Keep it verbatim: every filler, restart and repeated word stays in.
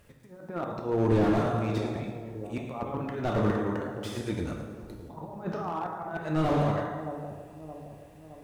നടത്തുന്നതോടെയാണ് B J P ഈ parliamentary നടപടികളോട് വിശേഷിപ്പിക്കുന്നത്. എത്ര ആരാണ് എന്ന് നമുക്ക് പറയാം.